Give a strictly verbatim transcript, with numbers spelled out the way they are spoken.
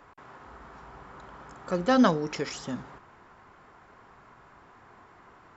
когда научишься